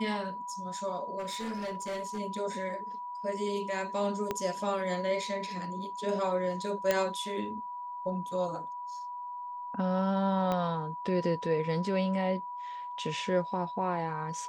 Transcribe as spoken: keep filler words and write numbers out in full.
面怎么说？我是很坚信，就是科技应该帮助解放人类生产力，最好人就不要去工作了。啊，对对对，人就应该只是画画呀、写